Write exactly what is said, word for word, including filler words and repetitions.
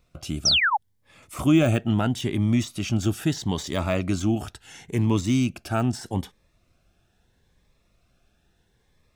Früher hätten manche im mystischen Sufismus ihr Heil gesucht, in Musik, Tanz und